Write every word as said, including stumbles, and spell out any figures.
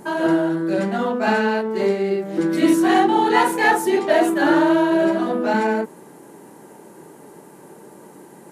non batté, tu serais mon Lascar superstar.